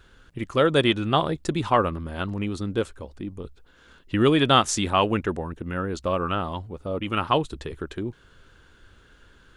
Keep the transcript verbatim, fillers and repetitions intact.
He declared that he did not like to be hard on a man when he was in difficulty, but he really did not see how Winterbourne could marry his daughter now, without even a house to take her to.